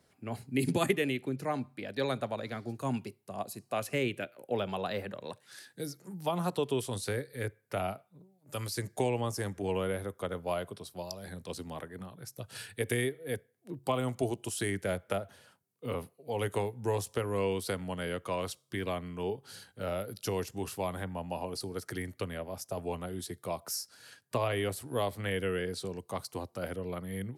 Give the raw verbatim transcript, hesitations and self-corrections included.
no niin Bidenia kuin Trumpia, että jollain tavalla ikään kuin kampittaa sitten taas heitä olemalla ehdolla. Vanha totuus on se, että tämmöisen kolmansien puolueiden ehdokkaiden vaikutus vaaleihin on tosi marginaalista. Et ei, et paljon puhuttu siitä, että ö, oliko Ross Perot semmoinen, joka olisi pilannut ö, George Bush vanhemman mahdollisuudet Clintonia vastaan vuonna yhdeksänkymmentäkaksi. Tai jos Ralph Nader ei olisi ollut kaksituhatta ehdolla, niin